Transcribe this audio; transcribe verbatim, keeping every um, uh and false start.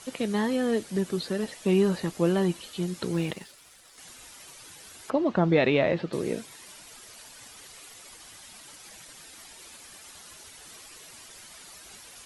que nadie de, de tus seres queridos se acuerda de quién tú eres. ¿Cómo cambiaría eso tu vida?